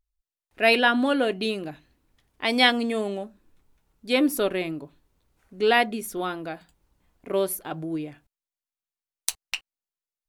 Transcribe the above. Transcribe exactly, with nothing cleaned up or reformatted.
Raila Amolo Odinga, Anyang' Nyong'o, James Orengo, Gladys Wanga, Rose Abuya.